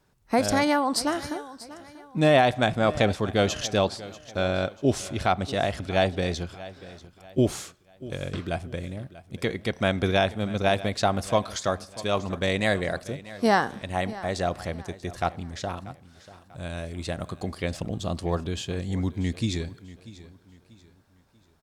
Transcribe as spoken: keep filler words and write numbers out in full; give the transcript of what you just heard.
Heeft uh, hij jou ontslagen? Nee, hij heeft mij, mij op een gegeven moment voor de keuze gesteld. Uh, of je gaat met je eigen bedrijf bezig, of uh, je blijft bij B N R. Ik, ik heb mijn bedrijf, mijn bedrijf ben ik samen met Frank gestart, terwijl ik nog bij B N R werkte. Ja. En hij, hij zei op een gegeven moment, dit, dit gaat niet meer samen. Uh, jullie zijn ook een concurrent van ons aan het worden, dus uh, je moet nu kiezen.